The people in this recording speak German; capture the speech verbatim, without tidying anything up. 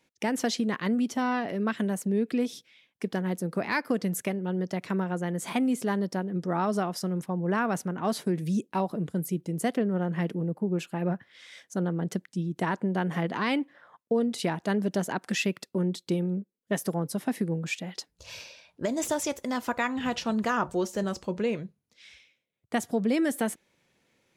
Ganz verschiedene Anbieter machen das möglich. Es gibt dann halt so einen Q R-Code, den scannt man mit der Kamera seines Handys, landet dann im Browser auf so einem Formular, was man ausfüllt, wie auch im Prinzip den Zettel, nur dann halt ohne Kugelschreiber, sondern man tippt die Daten dann halt ein und ja, dann wird das abgeschickt und dem Restaurant zur Verfügung gestellt. Wenn es das jetzt in der Vergangenheit schon gab, wo ist denn das Problem? Das Problem ist, dass